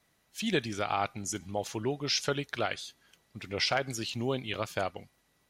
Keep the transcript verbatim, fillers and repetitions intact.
Viele dieser Arten sind morphologisch völlig gleich und unterscheiden sich nur in ihrer Färbung.